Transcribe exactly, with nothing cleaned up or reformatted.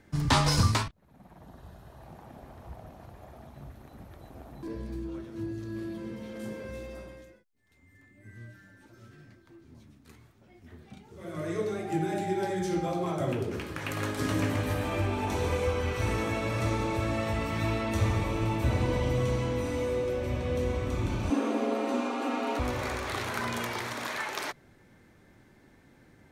Io Gennady Gennadiyevich Dolmatov.